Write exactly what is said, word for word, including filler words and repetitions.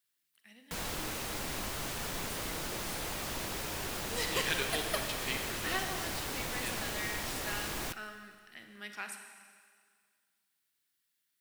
I didn't know. You had a whole bunch of papers. I had a whole bunch of papers yeah. and other stuff um, in my class.